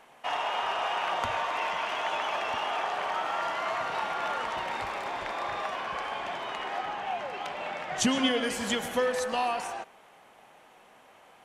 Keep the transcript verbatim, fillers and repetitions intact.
Junior, this is your first loss.